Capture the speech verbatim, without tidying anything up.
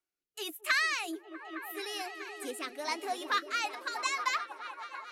It's time！ 司令，接下格兰特一发爱的炮弹吧！